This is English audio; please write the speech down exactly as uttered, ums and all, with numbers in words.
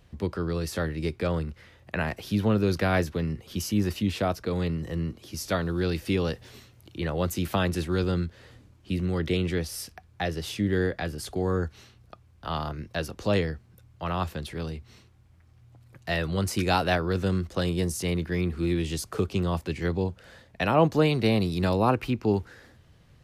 Booker really started to get going. And I, he's one of those guys when he sees a few shots go in and he's starting to really feel it. You know, once he finds his rhythm, he's more dangerous as a shooter, as a scorer, um, as a player on offense, really. And once he got that rhythm playing against Danny Green, who he was just cooking off the dribble. And I don't blame Danny. You know, a lot of people